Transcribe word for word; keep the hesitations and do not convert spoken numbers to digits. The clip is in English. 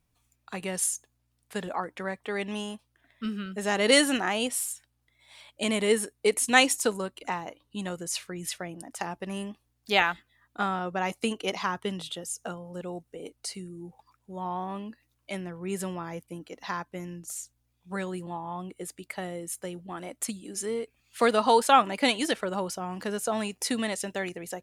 I guess, the art director in me, mm-hmm. is that it is nice, and it is, it's nice to look at, you know, this freeze frame that's happening. Yeah. Uh, but I think it happened just a little bit too long, and the reason why I think it happens really long is because they wanted to use it for the whole song. They couldn't use it for the whole song because it's only two minutes and thirty-three seconds.